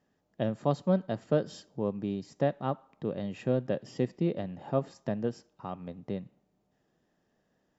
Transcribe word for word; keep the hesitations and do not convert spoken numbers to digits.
enforcement efforts will be stepped up to ensure that safety and health standards are maintained